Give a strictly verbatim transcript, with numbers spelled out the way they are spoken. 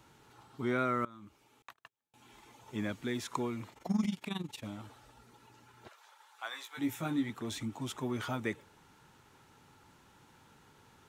We are um, in a place called Curicancha, and it's very funny because in Cusco we have the